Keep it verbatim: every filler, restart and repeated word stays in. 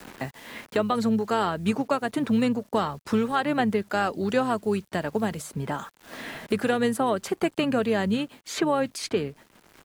연방 정부가 미국과 같은 동맹국과 불화를 만들까 우려하고 있다라고 말했습니다. 그러면서 채택된 결의안이 시월 칠일